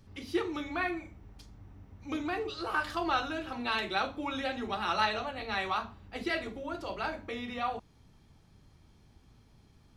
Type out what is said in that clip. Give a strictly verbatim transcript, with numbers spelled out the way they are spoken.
ไอ้เชี่ยมึงแม่งมึงแม่งลากเข้ามาเรื่องทำงานอีกแล้วกูเรียนอยู่มหาลัยแล้วมันยังไงวะไอ้เชี่ยเดี๋ยวกูก็จบแล้วอีกปีเดียว